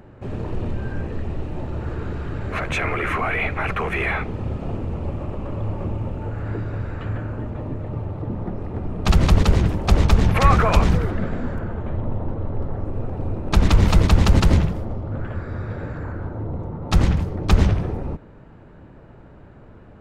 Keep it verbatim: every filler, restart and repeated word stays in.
Facciamoli fuori, al tuo via.